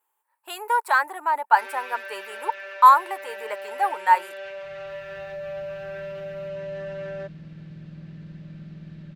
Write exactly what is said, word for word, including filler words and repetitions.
హిందూ చాంద్రమాన పంచాంగం తేదీలు ఆంగ్ల తేదీల కింద ఉన్నాయి.